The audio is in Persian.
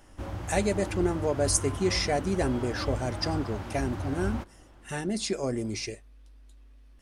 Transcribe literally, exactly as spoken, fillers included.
اگه بتونم وابستگی شدیدم به شوهر جان رو کم کنم همه چی عالی میشه.